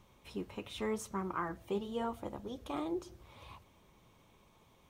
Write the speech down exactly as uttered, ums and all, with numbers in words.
A few pictures from our video for the weekend.